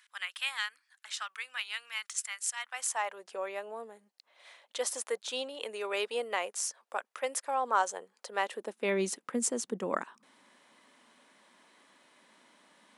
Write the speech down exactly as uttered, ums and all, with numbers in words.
When I can, I shall bring my young man to stand side by side with your young woman, just as the genie in the Arabian Nights brought Prince Caerlmazen to match with the fairies Princess Badoura.